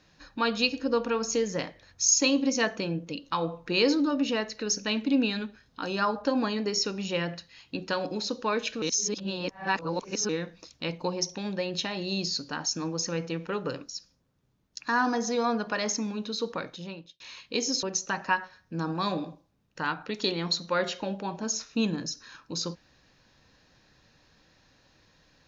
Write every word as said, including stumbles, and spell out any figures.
Uma dica que eu dou para vocês é, sempre se atentem ao peso do objeto que você está imprimindo e ao tamanho desse objeto. Então, o suporte que você receber é correspondente a isso, tá? Senão você vai ter problemas. Ah, mas Yolanda, parece muito suporte. Gente, esse suporte vou destacar na mão, tá? Porque ele é um suporte com pontas finas. O suporte